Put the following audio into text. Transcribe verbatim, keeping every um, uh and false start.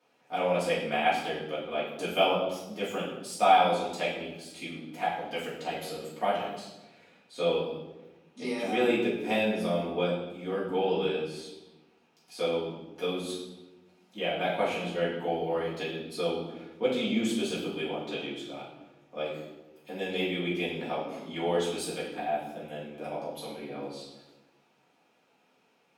I don't want to say mastered, but like developed different styles and techniques to tackle different types of projects. So yeah. It really depends on what your goal is. So those, yeah, that question is very goal oriented. So what do you specifically want to do, Scott? Like, and then maybe we can help your specific path, and then that'll help somebody else.